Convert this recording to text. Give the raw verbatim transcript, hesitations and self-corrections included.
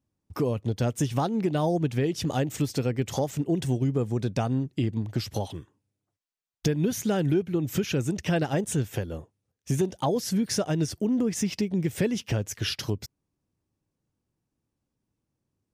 Abgeordnete hat sich wann genau mit welchem Einflüsterer getroffen und worüber wurde dann eben gesprochen. Denn Nüßlein, Löbel und Fischer sind keine Einzelfälle. Sie sind Auswüchse eines undurchsichtigen Gefälligkeitsgestrüpps.